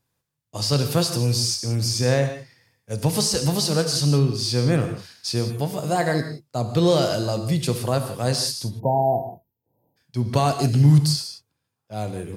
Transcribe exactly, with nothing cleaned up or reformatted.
Og så det første, hun, hun siger, at hvorfor, ser, hvorfor ser du altid sådan ud? Så siger jeg, mener du? Så siger jeg, hvorfor hver gang der er billeder eller videoer for dig for rejse, du bare, du er bare et mood. Ja, det er